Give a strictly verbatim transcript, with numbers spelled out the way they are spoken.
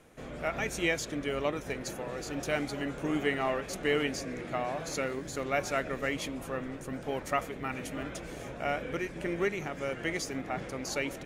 Uh, I T S can do a lot of things for us in terms of improving our experience in the car, so so less aggravation from, from poor traffic management, uh, but it can really have a biggest impact on safety.